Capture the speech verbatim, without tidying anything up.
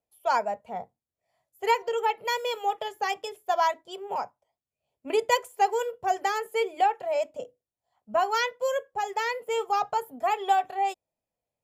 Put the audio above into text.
स्वागत है। सड़क दुर्घटना में मोटरसाइकिल सवार की मौत। मृतक सगुन फलदान से लौट रहे थे। भगवानपुर फलदान से वापस घर लौट रहे